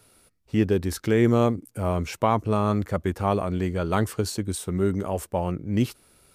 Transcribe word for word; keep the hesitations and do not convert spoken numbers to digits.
Hier der Disclaimer, äh, Sparplan, Kapitalanleger, langfristiges Vermögen aufbauen, nicht